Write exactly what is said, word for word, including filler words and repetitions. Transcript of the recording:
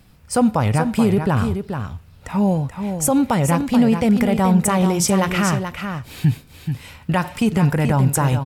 ส้มปล่อยรักพี่หรือเปล่าโธ่ส้มปล่อยรักพี่นุ้ยเต็มกระดองใจเลยเชียวล่ะค่ะรักพี่เต็มกระดองใจ